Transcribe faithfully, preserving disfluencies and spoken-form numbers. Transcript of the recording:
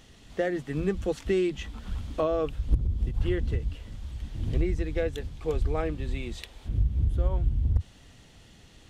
That is the nymphal stage of the deer tick. And these are the guys that cause Lyme disease. So